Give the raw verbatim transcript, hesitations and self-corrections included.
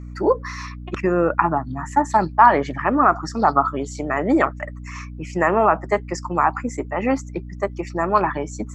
tout, et que ah bah moi ça, ça me parle et j'ai vraiment l'impression d'avoir réussi ma vie en fait. Et finalement, bah, peut-être que ce qu'on m'a appris, c'est pas juste, et peut-être que finalement la réussite,